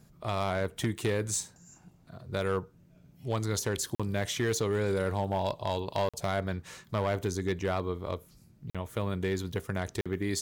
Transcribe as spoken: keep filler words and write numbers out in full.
Uh, I have two kids uh, that are, one's going to start school next year, so really they're at home all, all, all the time. And my wife does a good job of, of, you know, filling in days with different activities.